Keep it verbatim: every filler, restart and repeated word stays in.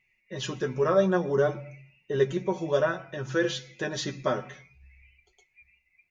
En su temporada inaugural, el equipo jugará en First Tennessee Park.